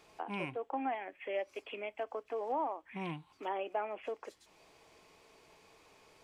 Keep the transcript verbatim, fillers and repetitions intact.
うん、男がそうやって決めたことを毎晩遅く